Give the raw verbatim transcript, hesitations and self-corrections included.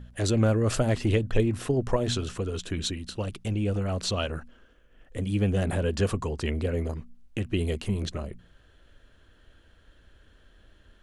As a matter of fact, he had paid full prices for those two seats like any other outsider, and even then had a difficulty in getting them, it being a King's night.